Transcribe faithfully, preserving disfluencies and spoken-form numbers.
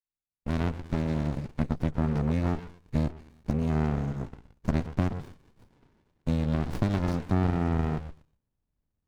Era que encontré con un amigo que tenía Tractor y le fui y le preguntó